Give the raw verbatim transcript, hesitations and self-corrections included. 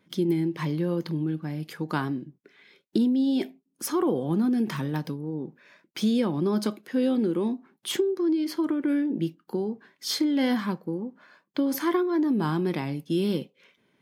느끼는 반려동물과의 교감. 이미 서로 언어는 달라도 비언어적 표현으로 충분히 서로를 믿고 신뢰하고 또 사랑하는 마음을 알기에